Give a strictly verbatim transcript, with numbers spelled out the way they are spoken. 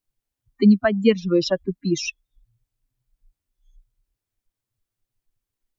Ты не поддерживаешь, а тупишь.